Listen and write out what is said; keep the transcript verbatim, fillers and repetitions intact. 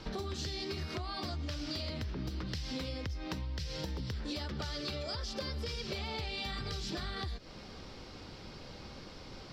Уже не холодно мне, нет. Я поняла, что тебе я нужна.